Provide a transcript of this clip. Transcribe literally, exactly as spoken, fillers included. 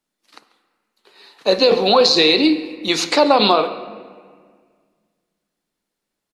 Adabu azzayri yefka lamer.